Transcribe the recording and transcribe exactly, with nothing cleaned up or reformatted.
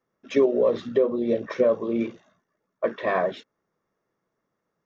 Joe was doubly and trebly attached.